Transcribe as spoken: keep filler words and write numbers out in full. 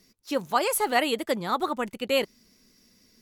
என் வயச வேற எதுக்கு ஞாபகப்படுத்திக்கிட்டே இருக்க?